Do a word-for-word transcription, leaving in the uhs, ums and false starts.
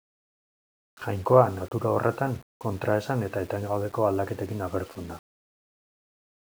Jainkoa natura horretan kontraesan eta etengabeko aldaketekin agertzen da.